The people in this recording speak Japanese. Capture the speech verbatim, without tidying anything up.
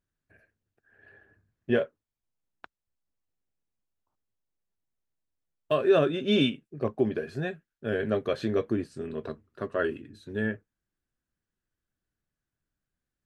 いや、あ、いや、いいい学校みたいですね。えーなんか進学率のた高いですね。